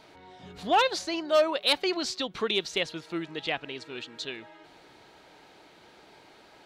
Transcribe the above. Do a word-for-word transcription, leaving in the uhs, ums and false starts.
From what I've seen though, Effie was still pretty obsessed with food in the Japanese version too.